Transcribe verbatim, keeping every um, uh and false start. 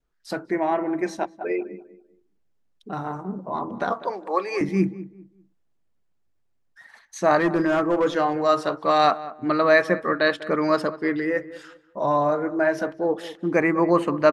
शक्तिमान बन के सारे। हाँ हाँ, बताओ तुम बोलिए जी। सारी दुनिया को बचाऊंगा सबका, मतलब ऐसे प्रोटेस्ट करूंगा सबके लिए। और मैं सबको, गरीबों को सुविधा